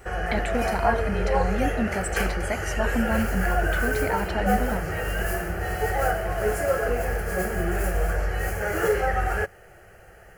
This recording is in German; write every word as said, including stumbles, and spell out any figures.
Er tourte auch in Italien und gastierte sechs Wochen lang im Capitol-Theater in Bologna.